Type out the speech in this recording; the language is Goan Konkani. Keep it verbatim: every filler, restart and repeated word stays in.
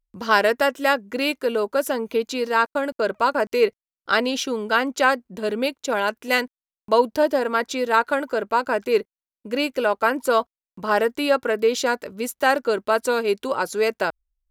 भारतांतल्या ग्रीक लोकसंख्येची राखण करपाखातीर आनी शुंगांच्या धर्मीक छळांतल्यान बौध्द धर्माची राखण करपाखातीर ग्रीक लोकांचो भारतीय प्रदेशांत विस्तार करपाचो हेतू आसूं येता.